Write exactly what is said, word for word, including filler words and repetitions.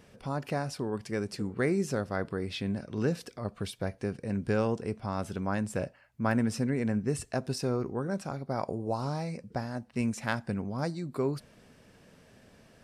Podcast will work together to raise our vibration, lift our perspective, and build a positive mindset. My name is Henry, and in this episode, we're going to talk about why bad things happen, why you go